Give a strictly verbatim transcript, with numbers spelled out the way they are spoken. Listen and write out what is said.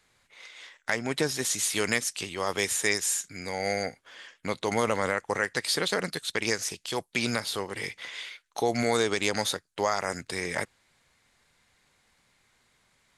Hay muchas decisiones que yo a veces no, no tomo de la manera correcta. Quisiera saber en tu experiencia, ¿qué opinas sobre cómo deberíamos actuar ante